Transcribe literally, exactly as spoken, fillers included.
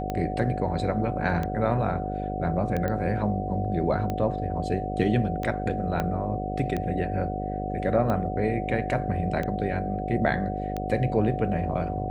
thì technical họ sẽ đóng góp à cái đó là làm đó thì nó có thể không không hiệu quả, không tốt, thì họ sẽ chỉ cho mình cách để mình làm nó tiết kiệm thời gian hơn. Thì cái đó là một cái cái cách mà hiện tại công ty anh, cái bạn technical lead bên này họ